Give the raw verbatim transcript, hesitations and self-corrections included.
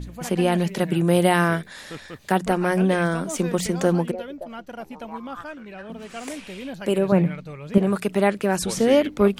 Sería nuestra primera Carta Magna cien por ciento democrática. Pero bueno, tenemos que esperar qué va a suceder porque